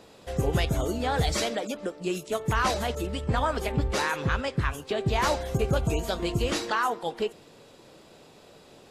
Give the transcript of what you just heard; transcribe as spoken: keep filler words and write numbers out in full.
Tụi mày thử nhớ lại xem đã giúp được gì cho tao, hay chỉ biết nói mà chẳng biết làm hả mấy thằng chơi cháo. Khi có chuyện cần thì kiếm tao, còn khi